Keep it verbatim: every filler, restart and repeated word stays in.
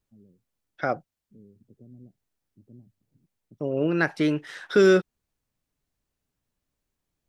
ครับโอ้หนักจริงคือ